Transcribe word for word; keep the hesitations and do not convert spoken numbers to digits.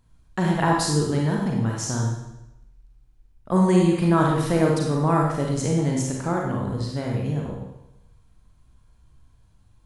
I have absolutely nothing, my son. Only you cannot have failed to remark that His Eminence the Cardinal is very ill.